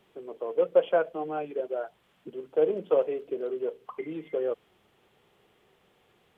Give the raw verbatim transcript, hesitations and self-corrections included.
مطابق با شرطنامه را به دورترین ساحه‌ای که در روی پلیس و یا